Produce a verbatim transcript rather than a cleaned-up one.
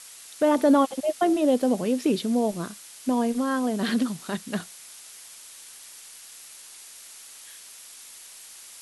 เวลาจะนอนไม่ค่อยมีเลยจะบอกว่ายี่สิบสี่ชั่วโมงอะน้อยมากเลยนะต่อวันนะ